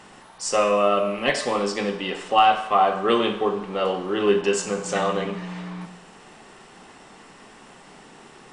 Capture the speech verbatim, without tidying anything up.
So um, next one is going to be a flat five, really important to metal, really dissonant sounding.